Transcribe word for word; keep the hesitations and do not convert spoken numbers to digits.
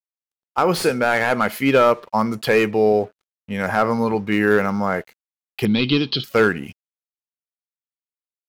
I was sitting back, I had my feet up on the table, you know, having a little beer, and I'm like, can they get it to thirty?